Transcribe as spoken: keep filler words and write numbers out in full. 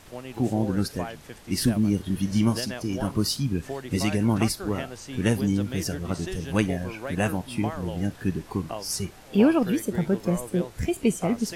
courant de nostalgie, les souvenirs d'une vie d'immensité et d'impossible, mais également l'espoir que l'avenir réservera de tels voyages, que l'aventure ne vient que de commencer. Et aujourd'hui, c'est un podcast très spécial puisque